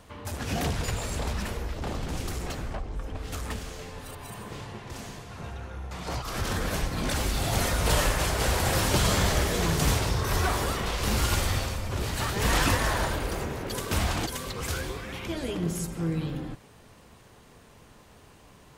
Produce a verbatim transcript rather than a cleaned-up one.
Killing spree.